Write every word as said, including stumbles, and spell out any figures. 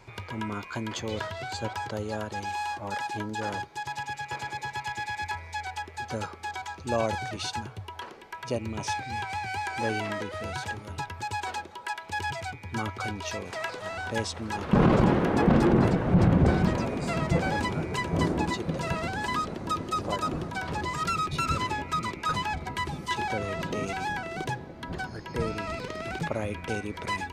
तो माखन चोर सब तैयार हैं और enjoy the Lord Krishna Janmashtami Dahi Handi festival. माखन चोर बेस्ट माखन Dairy, Pride Dairy brand.